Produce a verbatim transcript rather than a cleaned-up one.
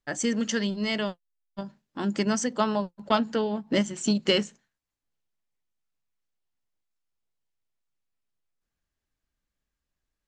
Así es mucho dinero, aunque no sé cómo, cuánto necesites.